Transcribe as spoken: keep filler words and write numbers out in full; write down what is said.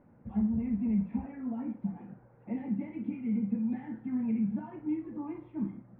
I've lived an entire lifetime, and I dedicated it to mastering an exotic musical instrument.